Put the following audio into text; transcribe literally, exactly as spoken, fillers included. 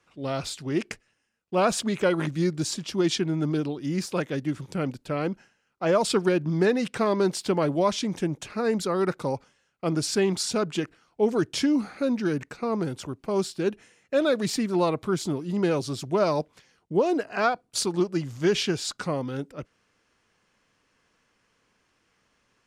last week. Last week, I reviewed the situation in the Middle East like I do from time to time. I also read many comments to my Washington Times article on the same subject. Over two hundred comments were posted, and I received a lot of personal emails as well. One absolutely vicious comment.